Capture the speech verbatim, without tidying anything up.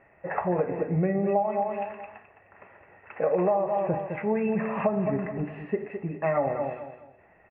Let's call it, is it Moonlight? It will last for three hundred sixty hours.